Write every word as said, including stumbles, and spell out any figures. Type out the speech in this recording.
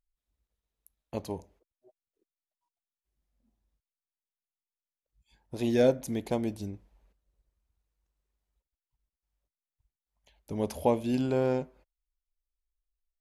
À toi. Riyad, Mecca, Médine. Donne-moi trois villes.